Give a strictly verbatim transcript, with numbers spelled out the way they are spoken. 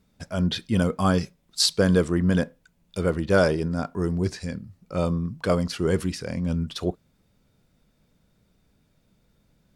And, you know, I spend every minute of every day in that room with him, um, going through everything and talking.